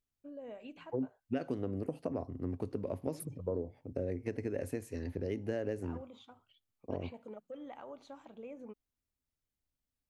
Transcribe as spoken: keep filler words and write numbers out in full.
العيد حتى. لا كنا بنروح طبعا، لما كنت بقى في مصر كنت بروح، ده كده كده اساسي يعني، في العيد ده في لازم. اول الشهر. لا اه. احنا كنا كل اول شهر لازم.